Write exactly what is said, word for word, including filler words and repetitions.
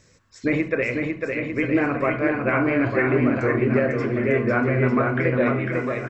ಸ್ನೇಹಿತರೆ ಸ್ನೇಹಿತರೆ ವಿಜ್ಞಾನ ಪಾಠ ಗ್ರಾಮೀಣ ಹಳ್ಳಿ ಮತ್ತು ವಿದ್ಯಾರ್ಥಿಗಳಿಗೆ ಗ್ರಾಮೀಣ ಮಕ್ಕಳಿಗಾಗಿ